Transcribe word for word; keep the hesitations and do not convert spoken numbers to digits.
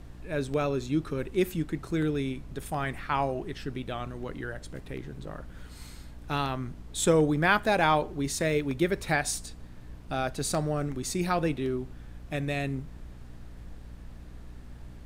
as well as you could if you could clearly define how it should be done or what your expectations are. Um, so we map that out. We say, we give a test uh, to someone, we see how they do, and then